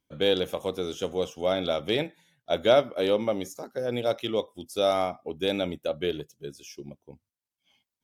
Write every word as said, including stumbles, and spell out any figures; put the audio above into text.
בלפחות איזה שבוע שבועיים להבין. אגב, היום במשחק היה נראה כאילו הקבוצה עודנה מתאבלת באיזשהו מקום.